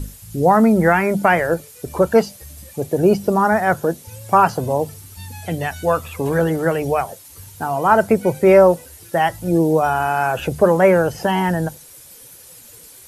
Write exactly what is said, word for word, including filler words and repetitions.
warming, drying fire the quickest with the least amount of effort possible, and that works really, really well. Now, a lot of people feel that you uh, should put a layer of sand in.